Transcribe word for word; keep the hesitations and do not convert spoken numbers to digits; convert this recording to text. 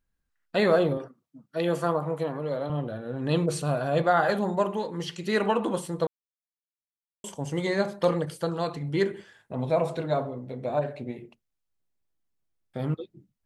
ايوه ايوه ايوه فاهمك، ممكن يعملوا اعلان ولا اعلانين بس ه- هيبقى عائدهم برضو مش كتير برضو. بس انت بص، خمسمية جنيه ده هتضطر انك تستنى وقت كبير لما تعرف ترجع ب- ب- بعائد كبير. فاهمني؟